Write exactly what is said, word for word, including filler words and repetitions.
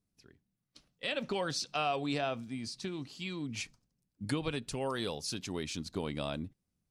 Three. And, of course, uh, we have these two huge gubernatorial situations going on